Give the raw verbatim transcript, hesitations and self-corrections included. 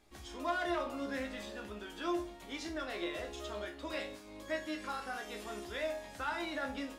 주말에 업로드해주시는 분들 중 이십 명에게 추첨을 통해 패티 타와타나키 선수의 사인이 담긴